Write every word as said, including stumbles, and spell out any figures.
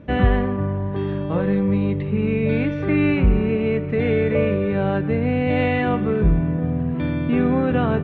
और मीठी सी तेरी यादें अब यूं रात